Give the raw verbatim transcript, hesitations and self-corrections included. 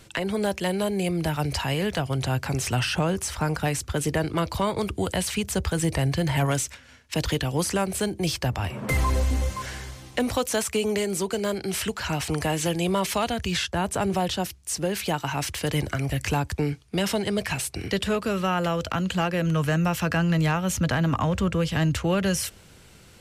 hundert Länder nehmen daran teil, darunter Kanzler Scholz, Frankreichs Präsident Macron und U S-Vizepräsidentin Harris. Vertreter Russlands sind nicht dabei. Im Prozess gegen den sogenannten Flughafengeiselnehmer fordert die Staatsanwaltschaft zwölf Jahre Haft für den Angeklagten. Mehr von Imme Kasten. Der Türke war laut Anklage im November vergangenen Jahres mit einem Auto durch ein Tor des